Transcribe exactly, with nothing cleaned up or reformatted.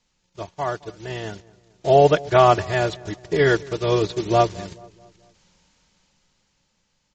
the heart of man, all that God has prepared for those who love him.